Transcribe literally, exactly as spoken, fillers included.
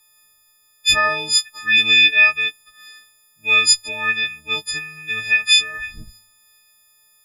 Charles Greeley Abbott was born in Wilton, New Hampshire.